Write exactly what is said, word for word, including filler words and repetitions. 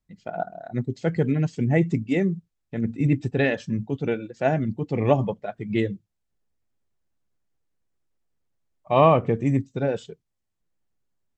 فانا كنت فاكر ان انا في نهايه الجيم كانت ايدي بتترعش من كتر اللي فاهم، من كتر الرهبه بتاعت الجيم. اه كانت ايدي بتترعش.